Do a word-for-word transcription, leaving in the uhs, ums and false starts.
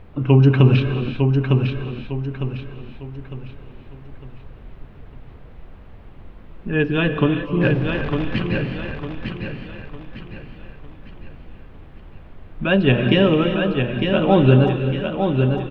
Atomcu kalır, atomcu kalır, atomcu kalır, atomcu kalır, atomcu kalır. Evet, gayet komik, evet, gayet komik, gayet komik. Bence yani genel olarak bence yani genel on üzerinden on üzerinden